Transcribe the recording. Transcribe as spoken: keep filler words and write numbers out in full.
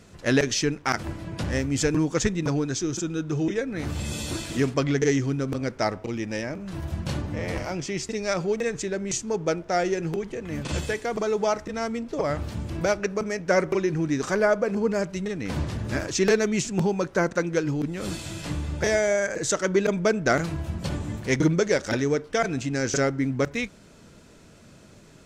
Election Act. Eh, minsan ho kasi hindi na ho nasusunod ho yan eh. Yung paglagay ho ng mga tarpaulin na yan. Eh, ang sisti nga ho yan, sila mismo, bantayan ho yan eh. At teka, baluarte namin to ha. Bakit ba may tarpaulin ho dito? Kalaban ho natin yan eh. Ha? Sila na mismo ho magtatanggal ho nyo. Kaya sa kabilang banda, eh kumbaga, kaliwat ka ng sinasabing batik.